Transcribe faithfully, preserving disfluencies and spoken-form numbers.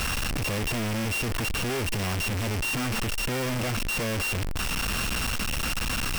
Taking on the Super Cruise line headed south to Stirling Gas Station.